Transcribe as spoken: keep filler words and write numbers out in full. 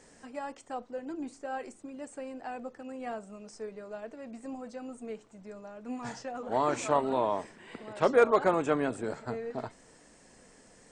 Ahya kitaplarına Müstehar ismiyle Sayın Erbakan'ın yazdığını söylüyorlardı ve bizim hocamız Mehdi diyorlardı maşallah. Maşallah. Maşallah. Tabii Erbakan hocam yazıyor. Evet.